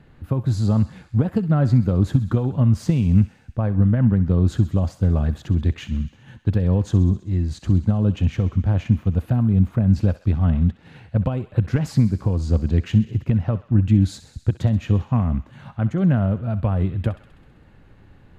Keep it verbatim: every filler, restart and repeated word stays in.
It focuses on recognizing those who go unseen by remembering those who've lost their lives to addiction. The day also is to acknowledge and show compassion for the family and friends left behind. And by addressing the causes of addiction, it can help reduce potential harm. I'm joined now by Doctor